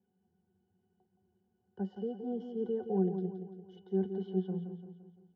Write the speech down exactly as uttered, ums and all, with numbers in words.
последняя серия ольги четвертый сезон